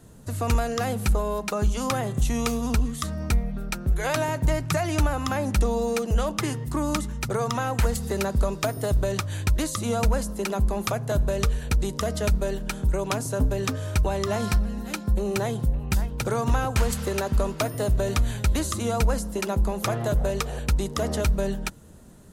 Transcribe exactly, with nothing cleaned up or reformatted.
For my life, oh, but you I choose. Girl, I did tell you my mind, though. No big cruise, bro, my waist is not compatible. This your waist is not comfortable. Detachable, romanceable. One life, night. Bro, my waist is not compatible. This your waist is not comfortable. Detachable.